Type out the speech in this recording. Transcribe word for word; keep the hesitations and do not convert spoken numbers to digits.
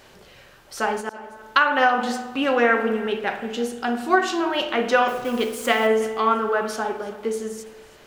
Size up. I don't know, just be aware when you make that purchase. Unfortunately, I don't think it says on the website like this is